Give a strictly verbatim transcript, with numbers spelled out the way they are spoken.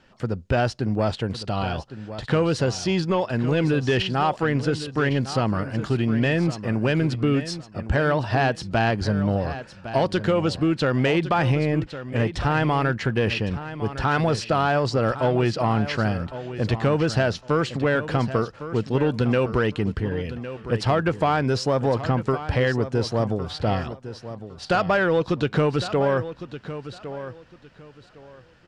for the best in Western style. Tecovas has seasonal and limited edition offerings this spring and summer, including men's and women's boots, apparel, hats, bags, and more. All Tecovas boots are made by hand in a time-honored tradition with timeless styles that are always on trend. And Tecovas has first wear comfort with little to no break-in period. It's hard to find this level of comfort paired with this level of style. Stop by your local Tecovas store.